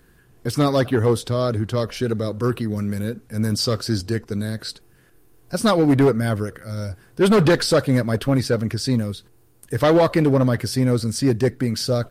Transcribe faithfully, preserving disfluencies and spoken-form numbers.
It's not like your host Todd, who talks shit about Berkey one minute and then sucks his dick the next. That's not what we do at Maverick. Uh, there's no dick sucking at my twenty-seven casinos. If I walk into one of my casinos and see a dick being sucked,